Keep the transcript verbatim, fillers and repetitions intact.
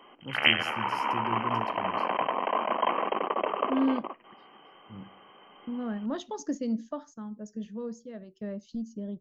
Non, c'était de bonnes expériences. Mmh. Mmh. Ouais. Moi, je pense que c'est une force, hein, parce que je vois aussi avec euh, F X et Eric